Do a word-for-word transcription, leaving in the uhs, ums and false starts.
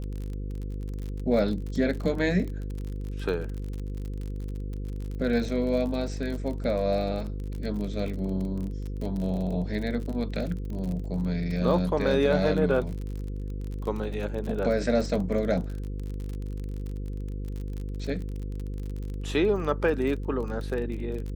¿Cualquier comedia? Sí. Pero eso va más enfocado a, digamos, algún como género como tal, como No, comedia comedia teatral general. o, Comedia o general. puede ser hasta un programa, ¿sí? Sí, una película, una serie.